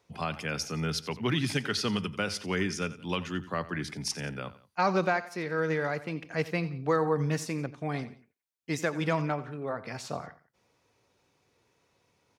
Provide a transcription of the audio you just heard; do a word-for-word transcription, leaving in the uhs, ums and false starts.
podcast on this, but what do you think are some of the best ways that luxury properties can stand out? I'll go back to earlier. I think I think where we're missing the point is that we don't know who our guests are.